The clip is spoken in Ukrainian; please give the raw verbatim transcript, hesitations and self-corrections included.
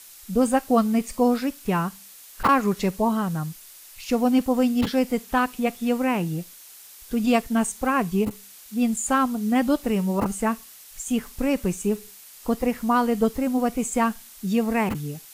до законницького життя, кажучи поганам, що вони повинні жити так, як євреї, тоді як насправді він сам не дотримувався всіх приписів, котрих мали дотримуватися євреї.